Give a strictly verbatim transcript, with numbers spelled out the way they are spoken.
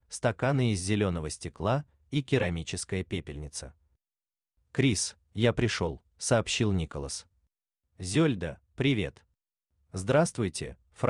стаканы из зеленого стекла и керамическая пепельница. «Крис, я пришел», — сообщил Николас. «Зельда, привет». «Здравствуйте,